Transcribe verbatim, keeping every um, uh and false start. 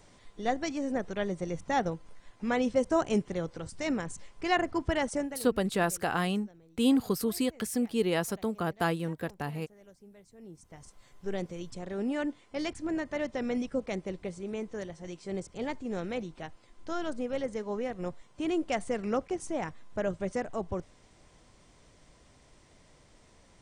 las bellezas naturales del Estado. Manifestó, entre otros temas, que la recuperación de सौ पचास का आइन तीन खुसूसी किस्म की रियासतों का तयन करता है. Durante dicha reunión, el exmandatario también dijo que ante el crecimiento de las adicciones en Latinoamérica, todos los niveles de gobierno tienen que hacer lo que sea para ofrecer oportunidades